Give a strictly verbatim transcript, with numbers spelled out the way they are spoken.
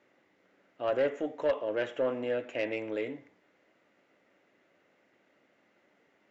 Are there food courts or restaurants near Canning Lane?